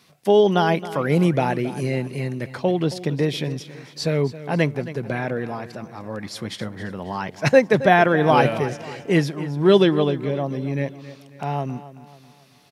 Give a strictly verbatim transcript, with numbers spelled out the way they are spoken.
full night for anybody in, in the coldest conditions. So I think the, the battery life, I've already switched over here to the lights. I think the battery life yeah. is, is really, really good on the unit. Um,